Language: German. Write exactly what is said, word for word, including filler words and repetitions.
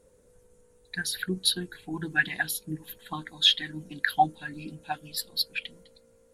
Das Flugzeug wurde bei der ersten Luftfahrtausstellung in Grand Palais in Paris ausgestellt.